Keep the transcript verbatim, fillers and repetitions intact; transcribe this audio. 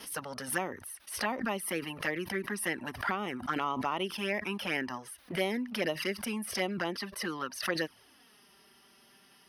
noticeable desserts. Start by saving thirty-three percent with Prime on all body care and candles. Then get a fifteen stem bunch of tulips for just